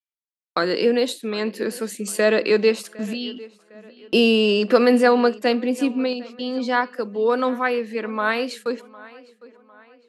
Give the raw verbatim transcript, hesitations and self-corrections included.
Olha, eu neste momento, eu sou sincera, eu desde que vi, e pelo menos é uma que tem princípio, meio e fim, já acabou, não vai haver mais, foi